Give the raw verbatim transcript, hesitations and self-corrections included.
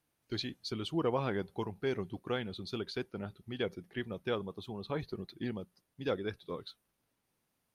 Tõsi, selle suure vahega, et korrumpeerunud Ukrainas on selleks ette nähtud miljardid grivnad teadmata suunas haihtunud, ilma et midagi tehtud oleks.